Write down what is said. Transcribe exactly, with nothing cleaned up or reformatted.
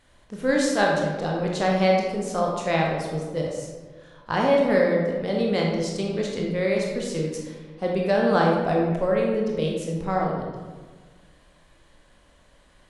The first subject on which I had to consult Traddles was this. I had heard that many men distinguished in various pursuits had begun life by reporting the debates in Parliament.